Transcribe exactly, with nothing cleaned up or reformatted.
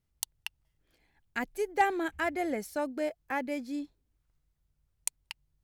Ati dama aɖe le sɔgbe aɖe dzi.